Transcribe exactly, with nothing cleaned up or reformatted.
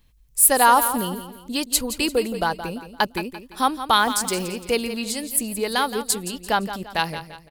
ਸਰਾਫ਼ ਨੇ ਯੇ ਛੋਟੀ ਬੜੀ ਬਾਤੇਂ ਅਤੇ ਹਮ ਪਾਂਚ ਜਿਹੇ ਟੈਲੀਵਿਜ਼ਨ ਸੀਰੀਅਲਾਂ ਵਿੱਚ ਵੀ ਕੰਮ ਕੀਤਾ ਹੈ।